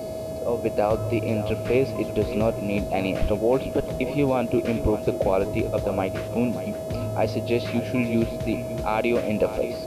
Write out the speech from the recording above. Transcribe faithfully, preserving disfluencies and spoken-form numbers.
So without the interface, it does not need any extra words. But if you want to improve the quality of the microphone, I suggest you should use the audio interface.